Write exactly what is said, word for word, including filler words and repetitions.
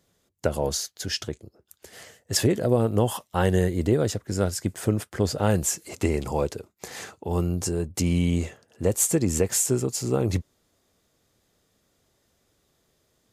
daraus zu stricken. Es fehlt aber noch eine Idee, weil ich habe gesagt, es gibt fünf plus eins Ideen heute. Und äh, die letzte, die sechste sozusagen, die